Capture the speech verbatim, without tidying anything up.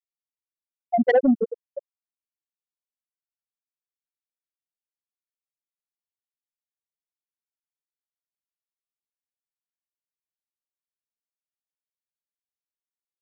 انت لازم تبقى